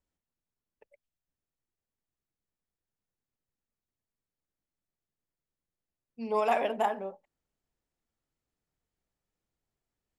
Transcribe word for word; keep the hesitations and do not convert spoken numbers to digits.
No, la verdad, no.